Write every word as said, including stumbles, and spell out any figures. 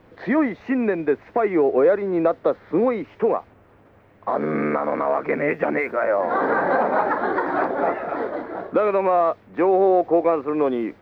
強い信念でスパイをおやりになったすごい人があんなのなわけねえじゃねえかよ。だけどまあ情報を交換するのに